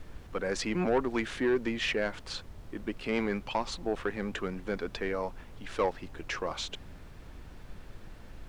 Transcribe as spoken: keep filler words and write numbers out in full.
But as he mortally feared these shafts, it became impossible for him to invent a tale he felt he could trust.